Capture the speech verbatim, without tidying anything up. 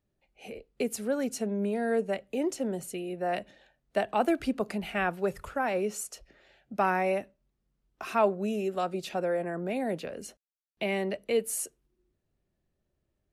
it's really to mirror the intimacy that that other people can have with Christ by how we love each other in our marriages. And it's